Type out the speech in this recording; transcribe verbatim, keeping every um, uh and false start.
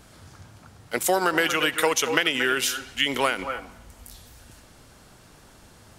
and former Major League coach of many years, Gene Glenn.